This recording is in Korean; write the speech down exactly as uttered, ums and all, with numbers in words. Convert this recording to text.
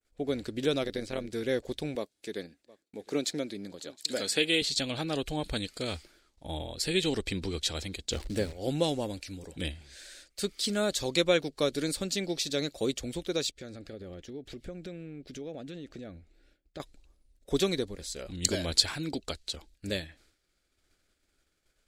혹은 그 밀려나게 된 사람들의 고통받게 된 뭐 그런 측면도 있는 거죠. 그러니까 네. 세계의 시장을 하나로 통합하니까 어, 세계적으로 빈부격차가 생겼죠. 네, 어마어마한 규모로. 네. 특히나 저개발 국가들은 선진국 시장에 거의 종속되다시피 한 상태가 돼가지고 불평등 구조가 완전히 그냥 딱 고정이 돼버렸어요. 음, 이건 네. 마치 한국 같죠. 네.